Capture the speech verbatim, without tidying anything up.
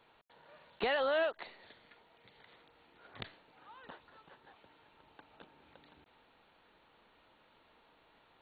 Get it, Luke!